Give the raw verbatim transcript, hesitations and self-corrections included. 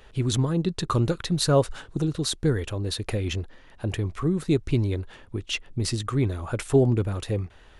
He was minded to conduct himself with a little spirit on this occasion, and to improve the opinion which Missus Greenow had formed about him.